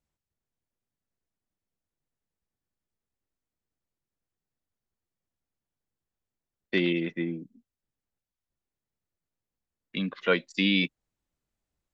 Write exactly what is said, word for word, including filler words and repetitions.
Sí, sí. Pink Floyd, sí.